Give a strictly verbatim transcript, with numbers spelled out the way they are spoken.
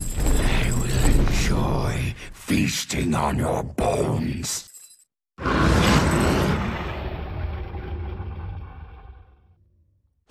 I will enjoy feasting on your bones.